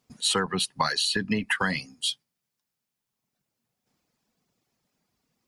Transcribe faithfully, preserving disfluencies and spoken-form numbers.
Serviced by Sydney Trains.